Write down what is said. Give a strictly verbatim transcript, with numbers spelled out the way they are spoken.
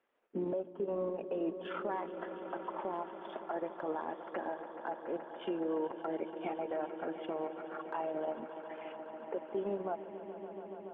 making a trek across Arctic Alaska up into Arctic Canada, Parcel Islands. The theme of